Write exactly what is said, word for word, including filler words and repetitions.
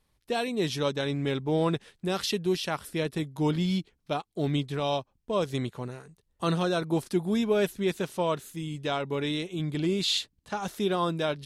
در این اجرا در این ملبورن نقش دو شخصیت گلی و امید را بازی می کنند. آنها در گفتگویی با اس بی اس فارسی درباره انگلیش، تأثیر آن در